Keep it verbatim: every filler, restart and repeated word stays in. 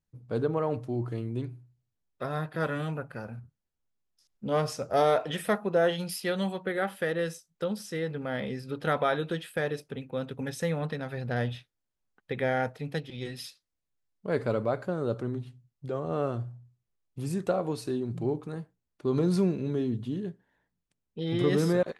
Vai demorar um pouco ainda, hein? Ah, caramba, cara. Nossa, a, de faculdade em si eu não vou pegar férias tão cedo, mas do trabalho eu tô de férias por enquanto. Eu comecei ontem, na verdade. Pegar trinta dias. Ué, cara, bacana, dá pra mim dar uma... visitar você aí um pouco, né? Pelo menos um, um meio-dia. O problema é, Isso.